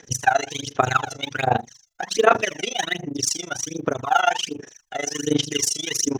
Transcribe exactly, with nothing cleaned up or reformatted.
estrada que a gente parava também para tirar a pedrinha, né, de cima, assim, para baixo. Aí às vezes a gente descia, assim,